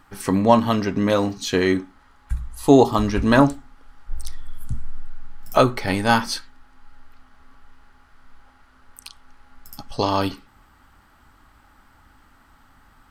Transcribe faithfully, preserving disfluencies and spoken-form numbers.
from one hundred mil to four hundred mil. OK that. Apply.